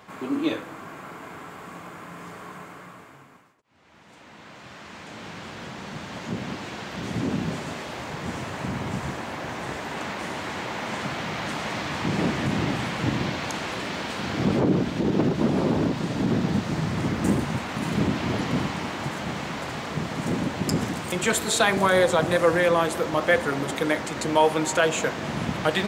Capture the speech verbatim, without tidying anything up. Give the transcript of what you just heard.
wouldn't you? In just the same way as I'd never realised that my bedroom was connected to Malvern Station. I didn't